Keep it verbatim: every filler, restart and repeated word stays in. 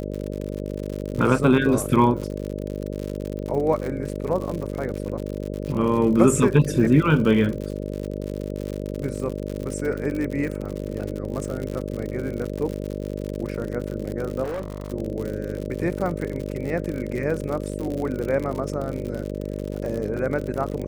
العربيات اللي هي بالظبط اه يعني. الاستيراد. هو الاستيراد انضف حاجه بصراحه. اه وبالذات بس لو كانت في اللي بي... زيرو يبقى جامد. بالظبط، بس اللي بيفهم يعني، لو مثلا انت في مجال اللابتوب وشغال في المجال دوت وبتفهم في امكانيات الجهاز نفسه والرامه مثلا، آه، الرامات بتاعته